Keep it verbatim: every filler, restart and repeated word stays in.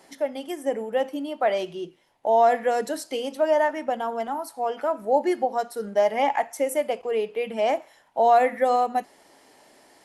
करने की ज़रूरत ही नहीं पड़ेगी। और जो स्टेज वगैरह भी बना हुआ है ना उस हॉल का, वो भी बहुत सुंदर है, अच्छे से डेकोरेटेड है। और